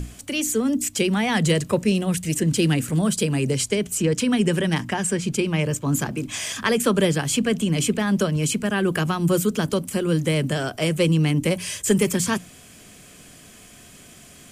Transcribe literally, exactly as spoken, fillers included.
Sunt cei mai ageri, copiii noștri sunt cei mai frumoși, cei mai deștepți, cei mai devreme acasă și cei mai responsabili. Alex Obreja, și pe tine, și pe Antonie, și pe Raluca, v-am văzut la tot felul de, de evenimente. Sunteți așa